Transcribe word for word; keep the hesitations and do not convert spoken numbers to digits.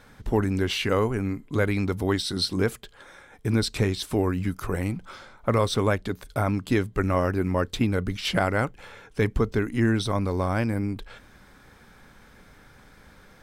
supporting this show and letting the voices lift, in this case for Ukraine. I'd also like to um, give Bernard and Martina a big shout out. They put their ears on the line, and